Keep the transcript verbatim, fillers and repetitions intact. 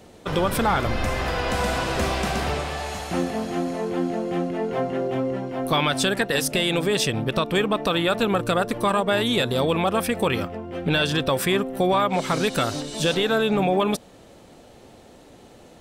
الدول في العالم. قامت شركة إس كي إنوفيشن بتطوير بطاريات المركبات الكهربائية لأول مرة في كوريا من أجل توفير قوى محركة جديدة للنمو المستقبلي.